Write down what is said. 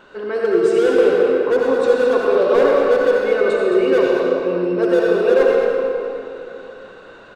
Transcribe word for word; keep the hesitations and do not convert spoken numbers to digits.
El mes de diciembre, ¿cómo funciona el operador? ¿Ya te envía los pedidos? ¿El mes de febrero?